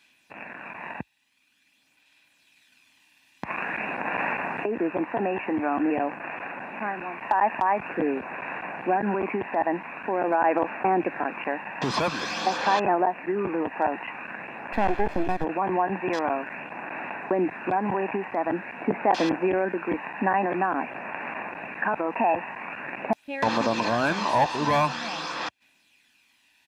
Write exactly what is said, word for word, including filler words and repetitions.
Eight is information Romeo. Time one five five two. Runway two seven for arrival and departure. two seven. S I L S Zulu approach. Transition level one one zero. Wind runway two seven, two seven zero degrees, nine or not. Cover okay. Kommen wir dann rein, auch über